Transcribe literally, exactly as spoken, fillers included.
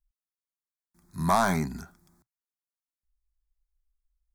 Mein.